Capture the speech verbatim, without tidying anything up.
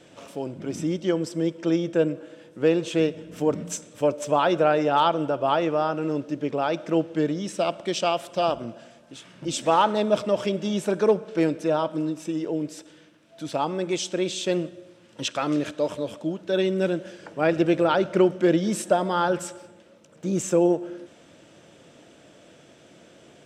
von Präsidiumsmitgliedern, welche vor, vor zwei, drei Jahren dabei waren und die Begleitgruppe Ries abgeschafft haben. Ich, ich war nämlich noch in dieser Gruppe und sie haben sie uns zusammengestrichen. Ich kann mich doch noch gut erinnern, weil die Begleitgruppe Ries damals, die so